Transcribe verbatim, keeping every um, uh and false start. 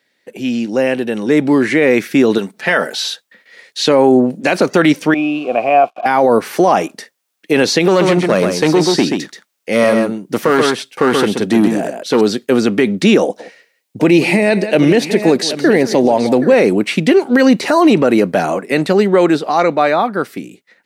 He landed in Le Bourget field in Paris. So that's a thirty-three and a half hour flight in a single engine plane, plane single, single seat, seat, and, and the first, first person, person to do, to do that. that. So it was, it was a big deal. But he had a mystical experience along the way, which he didn't really tell anybody about until he wrote his autobiography.